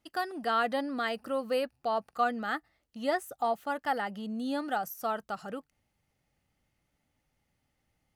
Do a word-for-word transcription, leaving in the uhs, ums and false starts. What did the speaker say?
American garden microwave पपकर्नमा यस अफरका लागि नियम र सर्तहरू